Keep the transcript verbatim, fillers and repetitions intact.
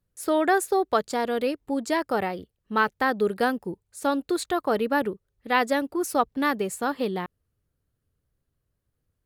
ଷୋଡ଼ଶୋପଚାରରେ ପୂଜା କରାଇ ମାତା ଦୁର୍ଗାଙ୍କୁ ସନ୍ତୁଷ୍ଟ କରିବାରୁ ରାଜାଙ୍କୁ ସ୍ୱପ୍ନାଦେଶ ହେଲା ।